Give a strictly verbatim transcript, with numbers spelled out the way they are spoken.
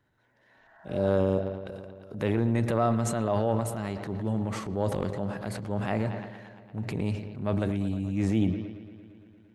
آه، ده غير ان انت بقى مثلا لو هو مثلا هيطلب لهم مشروبات او يطلب لهم هيطلب لهم حاجه، ممكن ايه المبلغ يزيد.